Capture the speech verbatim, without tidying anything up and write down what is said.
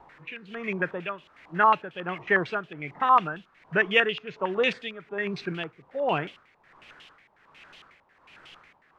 meaning that they don't, not that they don't share something in common, but yet it's just a listing of things to make the point.